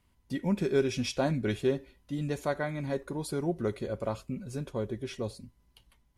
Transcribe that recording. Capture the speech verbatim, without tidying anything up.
Die unterirdischen Steinbrüche, die in der Vergangenheit große Rohblöcke erbrachten, sind heute geschlossen.